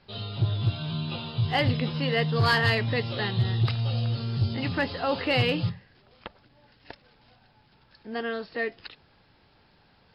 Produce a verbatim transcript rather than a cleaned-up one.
As you can see, that's a lot higher pitch than that. Then you press OK, and then it'll start